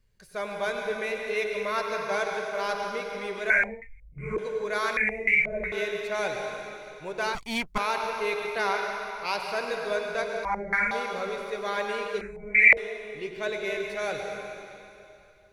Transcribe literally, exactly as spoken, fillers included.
संबंध में एकमात्र दर्ज प्राथमिक विवरण पुराण गेल छल, मुदा ई पाठ एकटा आसन्न द्वंद्वक आगामी भविष्यवाणीक रूप में लिखल गेल छल।